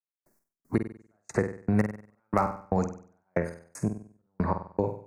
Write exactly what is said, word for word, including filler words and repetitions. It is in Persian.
و متحقق اونها رو